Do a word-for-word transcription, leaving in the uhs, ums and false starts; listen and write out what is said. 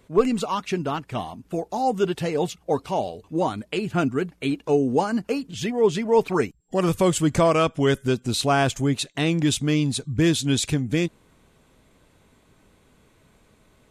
Williams Auction dot com for all the details, or call one eight hundred eight oh one eight zero zero three. One of the folks we caught up with at this last week's Angus Means Business Convention